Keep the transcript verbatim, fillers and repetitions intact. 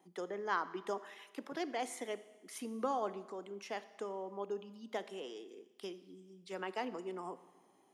dell'abito, che potrebbe essere simbolico di un certo modo di vita che, che i giamaicani vogliono